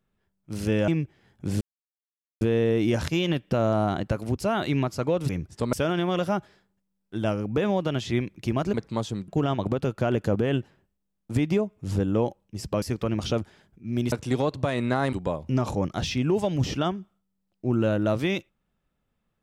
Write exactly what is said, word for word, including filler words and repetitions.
ויכין את הקבוצה עם מצגות. זאת אומרת, אני אומר לך, להרבה מאוד אנשים, כמעט לכולם, הרבה יותר קל לקבל וידאו ולא מספר סרטונים. עכשיו, לראות בעיניים דובר. נכון. השילוב המושלם הוא להביא